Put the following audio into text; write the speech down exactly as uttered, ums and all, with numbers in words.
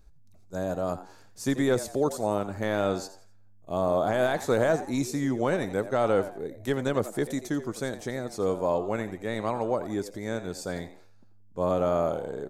that uh, C B S Sportsline has uh, actually has E C U winning. They've got a giving them a fifty-two percent chance of uh, winning the game. I don't know what E S P N is saying, but uh,